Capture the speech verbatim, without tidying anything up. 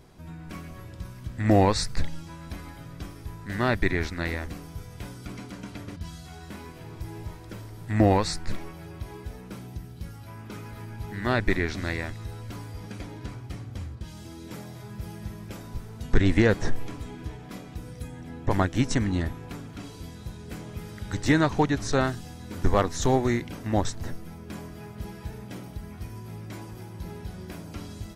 мост, набережная, мост, набережная. Привет! Помогите мне. Где находится Дворцовый мост?